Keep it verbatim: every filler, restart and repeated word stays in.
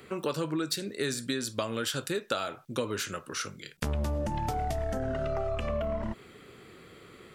কথা বলেছেন এসবিএস বাংলার সাথে তার গবেষণা প্রসঙ্গে।